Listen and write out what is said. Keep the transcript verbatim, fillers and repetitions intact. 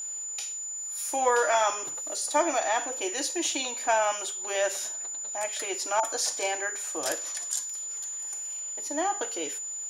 For, um, I was talking about applique, this machine comes with, actually it's not the standard foot, it's an applique.